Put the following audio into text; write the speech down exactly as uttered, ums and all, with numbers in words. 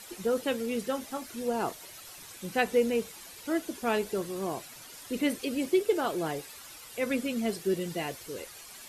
those type of reviews don't help you out. In fact, they may hurt the product overall. Because if you think about life, everything has good and bad to it.